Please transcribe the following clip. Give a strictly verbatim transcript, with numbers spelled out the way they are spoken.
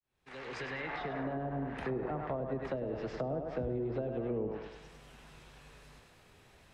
It was an edge, and um, the umpire did say it was a side, so he was overruled.